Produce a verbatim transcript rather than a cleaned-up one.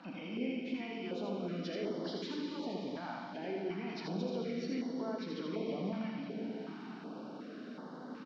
에이에이피아이 여성 근로자의 육십삼 퍼센트가 나이로 인해 잠재적인 수입과 재정에 영향을 미칩니다.